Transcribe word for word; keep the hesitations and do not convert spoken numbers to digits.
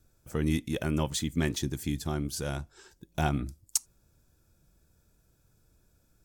for and, you, and obviously you've mentioned a few times uh, um,